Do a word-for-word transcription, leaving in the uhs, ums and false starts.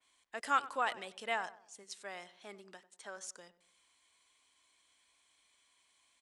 "I can't quite make it out," says Freya, handing back the telescope.